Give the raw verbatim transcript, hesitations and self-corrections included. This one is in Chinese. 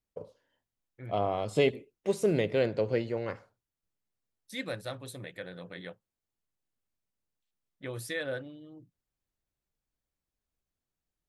嗯，呃，所以不是每个人都会用啊。基本上不是每个人都会用，有些人